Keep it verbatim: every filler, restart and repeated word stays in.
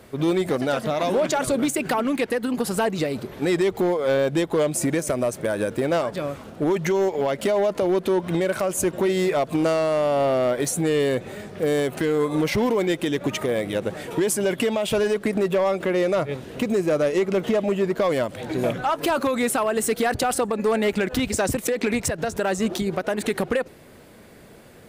दोनों करना अठारह वो चार सौ बीस एक कानून के तहत उनको सजा दी जाएगी। नहीं देखो देखो हम सीरियस अंदाज पे आ जाते हैं ना। वो जो वाक़या हुआ था वो तो मेरे ख्याल से कोई अपना इसने मशहूर होने के लिए कुछ कहा गया था। वैसे लड़के माशाल्लाह देखो कितने जवान खड़े हैं ना, कितने ज़्यादा। एक लड़की आप मुझे दिखाओ यहाँ पे। आप क्या कहोगे इस हवाले से कि यार चार सौ बंदों ने एक लड़की के साथ, सिर्फ एक लड़की के साथ दस दराजी की, बताने उसके कपड़े